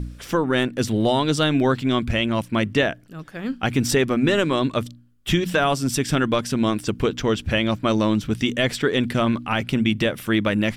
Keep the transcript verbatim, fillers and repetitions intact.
for rent as long as I'm working on paying off my debt. Okay. I can save a minimum of two thousand six hundred bucks a month to put towards paying off my loans. With the extra income, I can be debt-free by next